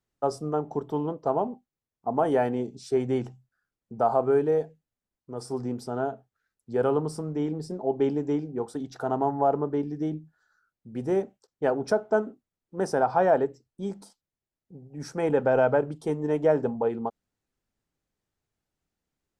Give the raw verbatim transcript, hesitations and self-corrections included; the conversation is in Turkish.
Aslında kurtuldun tamam ama yani şey değil. Daha böyle nasıl diyeyim sana, yaralı mısın değil misin o belli değil. Yoksa iç kanaman var mı belli değil. Bir de ya uçaktan mesela hayal et, ilk düşmeyle beraber bir kendine geldin bayılma.